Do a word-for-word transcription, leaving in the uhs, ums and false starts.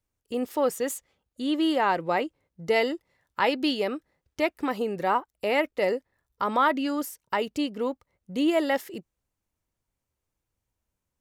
Infosys, E we are Y, Dell, I B M, tech Mahindra, Airtel, Amadeus I T group, D L F